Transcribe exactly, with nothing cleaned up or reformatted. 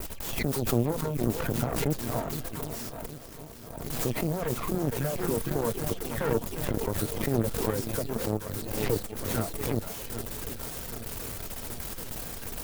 She was a woman who could not be taught. So she had a huge natural force of character for her feelings were acceptable, should not be.